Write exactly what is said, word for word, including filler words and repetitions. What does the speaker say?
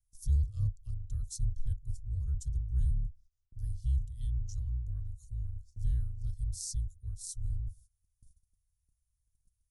filled up a darksome pit with water to the brim. They heaved in John Barleycorn, there let him sink or swim.